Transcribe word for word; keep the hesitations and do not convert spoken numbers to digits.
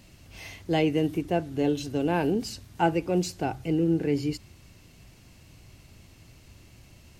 La identitat dels donants ha de constar en un registre